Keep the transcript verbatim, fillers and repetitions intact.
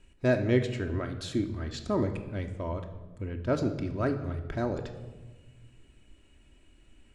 That mixture might suit my stomach, I thought, but it doesn't delight my palate.